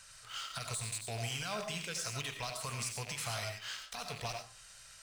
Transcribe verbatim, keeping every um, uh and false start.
Ako som spomínal, týkať sa bude platformy Spotify. Táto plat...